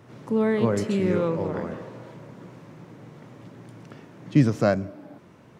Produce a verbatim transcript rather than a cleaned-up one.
Glory, Glory to you, O Lord. Lord. Jesus said,